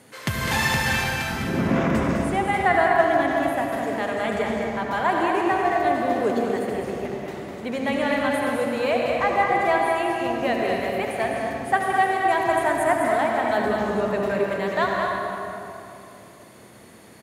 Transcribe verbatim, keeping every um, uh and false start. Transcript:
Siapa yang tak baper dengan kisah cinta remaja, apalagi ditambah dengan bumbu cinta segitiga. Dibintangi oleh Maxime Bouthier, Agatha Chelsea, hingga Bella Davidson, saksikan Mimpi After Sunset mulai tanggal dua puluh dua Februari mendatang